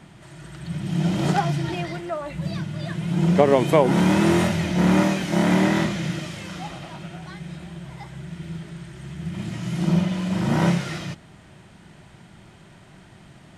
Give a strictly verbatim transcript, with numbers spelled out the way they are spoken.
Got it on film.